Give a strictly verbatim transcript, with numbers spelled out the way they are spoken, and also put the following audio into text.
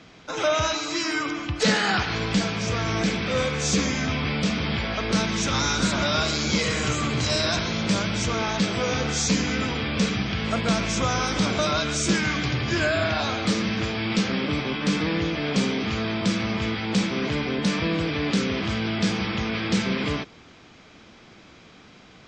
I'm not trying to hurt you, yeah.